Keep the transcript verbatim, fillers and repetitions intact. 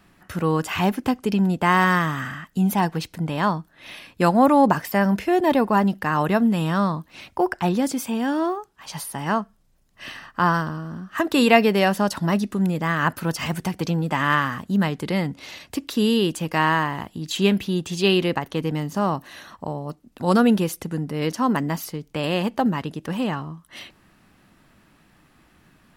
앞으로 잘 부탁드립니다. 인사하고 싶은데요. 영어로 막상 표현하려고 하니까 어렵네요. 꼭 알려주세요. 하셨어요. 아, 함께 일하게 되어서 정말 기쁩니다. 앞으로 잘 부탁드립니다. 이 말들은 특히 제가 이 지엠피 디제이를 맡게 되면서 어, 원어민 게스트분들 처음 만났을 때 했던 말이기도 해요.